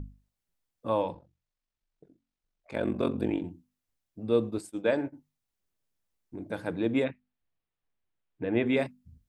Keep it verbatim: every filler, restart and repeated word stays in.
اه. كان ضد مين؟ ضد السودان، منتخب ليبيا، ناميبيا،